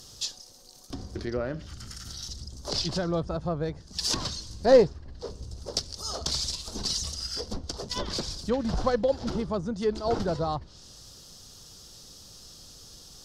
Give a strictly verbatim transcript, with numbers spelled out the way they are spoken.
If you got him. Gita läuft einfach weg. Hey! Jo, die zwei Bombenkäfer sind hier hinten auch wieder da.